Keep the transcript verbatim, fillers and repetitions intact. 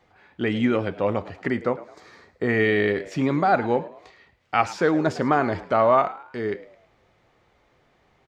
leídos, de todos los que he escrito. Eh, sin embargo, hace una semana estaba... Eh,